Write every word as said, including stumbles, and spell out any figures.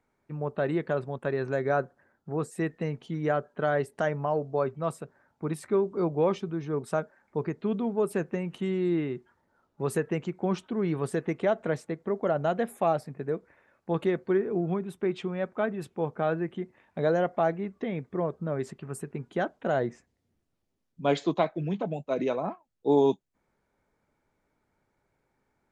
de montaria, aquelas montarias legadas, você tem que ir atrás, timar o boy. Nossa, por isso que eu, eu gosto do jogo, sabe? Porque tudo você tem que você tem que construir, você tem que ir atrás, você tem que procurar. Nada é fácil, entendeu? Porque por- o ruim dos pay to win é por causa disso, por causa que a galera paga e tem. Pronto, não, esse aqui você tem que ir atrás. Mas tu tá com muita montaria lá? Ou